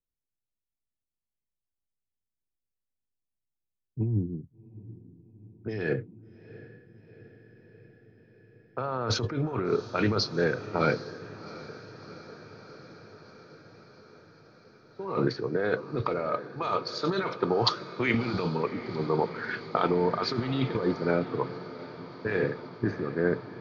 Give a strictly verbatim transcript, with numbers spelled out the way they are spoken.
うん。ええ。ああ、ショッピングモールありますね。はい。そうなんですよね。だから、まあ、住めなくても、ウィンブルドンもインブルドンも、あの、遊びに行けばいいかなと。ええ、ですよね。